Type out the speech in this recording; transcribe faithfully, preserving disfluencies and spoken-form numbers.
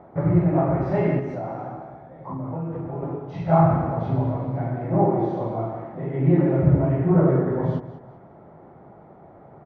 capire nella presenza, come a volte ci capita, facciamo fatica anche noi, insomma, e, e lì nella prima lettura